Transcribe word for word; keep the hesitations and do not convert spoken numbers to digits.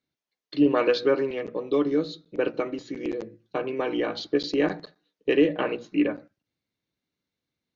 Klima desberdinen ondorioz, bertan bizi diren animalia-espezieak ere anitz dira.